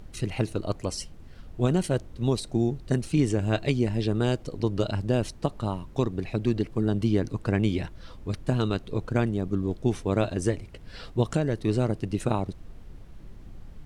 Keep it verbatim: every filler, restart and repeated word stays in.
في الحلف الأطلسي، ونفت موسكو تنفيذها أي هجمات ضد أهداف تقع قرب الحدود البولندية الأوكرانية، واتهمت أوكرانيا بالوقوف وراء ذلك. وقالت وزارة الدفاع